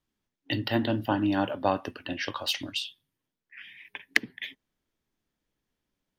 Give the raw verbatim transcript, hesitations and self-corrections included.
Intent on finding out about the potential customers.